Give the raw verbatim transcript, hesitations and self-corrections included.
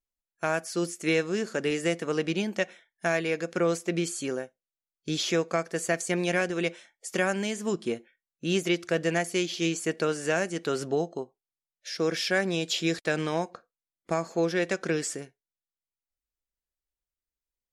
А отсутствие выхода из этого лабиринта Олега просто бесило. Еще как-то совсем не радовали странные звуки, изредка доносящиеся то сзади, то сбоку. Шуршание чьих-то ног. Похоже, это крысы.